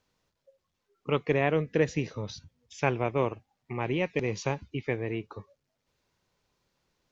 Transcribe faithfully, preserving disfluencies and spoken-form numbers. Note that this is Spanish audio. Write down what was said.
Procrearon tres hijos: Salvador, María Teresa y Federico.